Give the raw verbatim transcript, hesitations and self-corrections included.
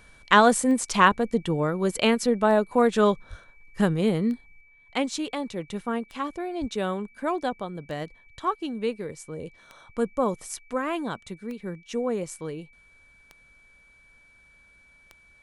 Allison's tap at the door was answered by a cordial, "Come in," and she entered to find Catherine and Joan curled up on the bed, talking vigorously, but both sprang up to greet her joyously.